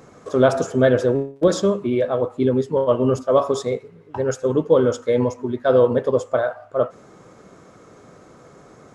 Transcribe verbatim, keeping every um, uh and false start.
osteoblastos primarios de hueso y hago aquí lo mismo, algunos trabajos de nuestro grupo en los que hemos publicado métodos para, para